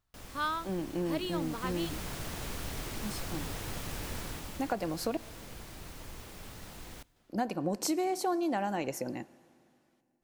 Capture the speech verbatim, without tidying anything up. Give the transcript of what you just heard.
はあ、うんうんうんうん、ハリオンマハビ。確かに。なんかでもそれなんていうかモチベーションにならないですよね。